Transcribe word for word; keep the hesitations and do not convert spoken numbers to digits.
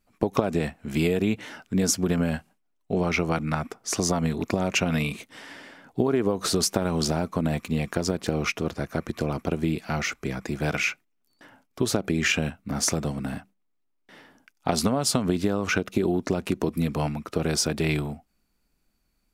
poklade viery dnes budeme uvažovať nad slzami utláčaných. Úryvok zo Starého zákona je kniha Kazateľ, štvrtá kapitola, prvý až piaty verš. Tu sa píše nasledovné. A znova som videl všetky útlaky pod nebom, ktoré sa dejú.